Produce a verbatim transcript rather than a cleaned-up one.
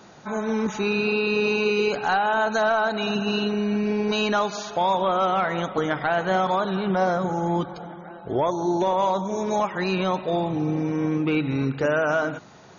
في آذانهم من الصواعق حذر الموت والله محيط بالكافرين